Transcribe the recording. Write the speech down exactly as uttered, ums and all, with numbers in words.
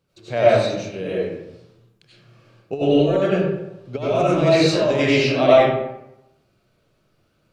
passage today. O Lord, God of my salvation, I